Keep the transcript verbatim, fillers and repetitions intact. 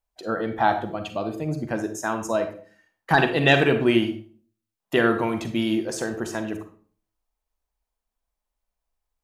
or impact a bunch of other things, because it sounds like kind of inevitably there are going to be a certain percentage of